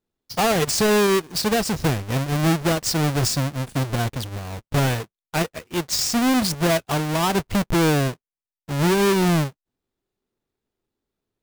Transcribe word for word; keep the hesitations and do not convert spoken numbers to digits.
All right, so so that's the thing, and, and we've got some of this in, in feedback as well. But I, it seems that a lot of people really